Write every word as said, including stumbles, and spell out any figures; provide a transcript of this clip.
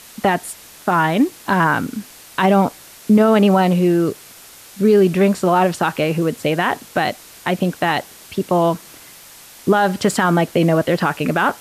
that's fine. Um, I don't know anyone who really drinks a lot of sake who would say that, but I think that people love to sound like they know what they're talking about.